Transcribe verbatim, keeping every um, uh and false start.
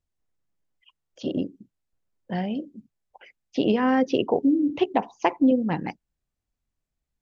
Chị đấy, chị chị cũng thích đọc sách nhưng mà lại